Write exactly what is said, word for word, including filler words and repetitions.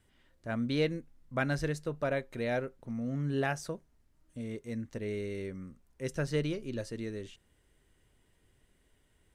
También van a hacer esto para crear como un lazo eh, entre esta serie y la serie de